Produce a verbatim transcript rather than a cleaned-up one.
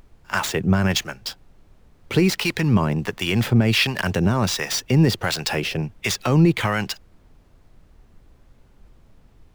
asset management. Please keep in mind that the information and analysis in this presentation is only current